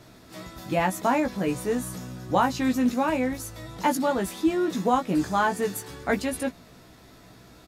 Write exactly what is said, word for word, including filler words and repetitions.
gas fireplaces, washers and dryers, as well as huge walk-in closets are just a